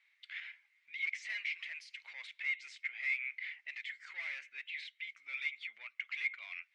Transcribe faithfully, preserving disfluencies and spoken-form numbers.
The extension tends to cause pages to hang, and it requires that you speak the link you want to click on.